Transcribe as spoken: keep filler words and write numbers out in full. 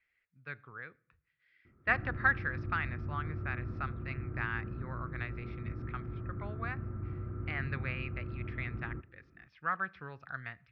the group, that departure is fine as long as that is something that your organization is comfortable with and the way that you transact business. Robert's rules are meant to